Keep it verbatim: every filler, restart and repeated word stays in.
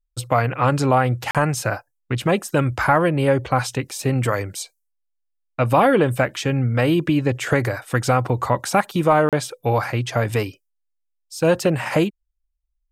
caused by an underlying cancer, which makes them paraneoplastic syndromes. A viral infection may be the trigger, for example Coxsackie virus or H I V. Certain H